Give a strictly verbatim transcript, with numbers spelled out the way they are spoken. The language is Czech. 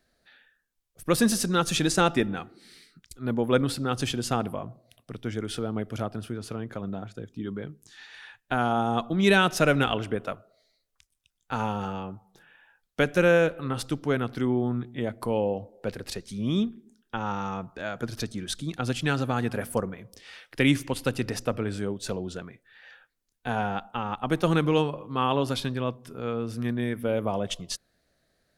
V prosinci sedmnáct set šedesát jedna nebo v lednu sedmnáct set šedesát dva, protože Rusové mají pořád ten svůj zasraný kalendář tady v té době, a umírá carevna Alžběta. A Petr nastupuje na trůn jako Petr třetí. a Petr třetí. Ruský a začíná zavádět reformy, které v podstatě destabilizují celou zemi. A aby toho nebylo málo, začne dělat změny ve válečnictví.